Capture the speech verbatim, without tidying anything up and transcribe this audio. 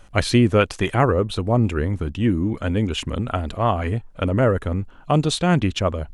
I see that the Arabs are wondering that you, an Englishman, and I, an American, understand each other.